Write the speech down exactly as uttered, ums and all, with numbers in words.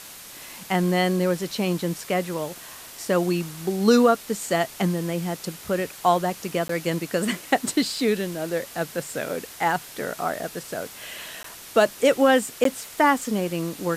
And then there was a change in schedule. So we blew up the set, and then they had to put it all back together again because they had to shoot another episode after our episode. But it was, it's fascinating working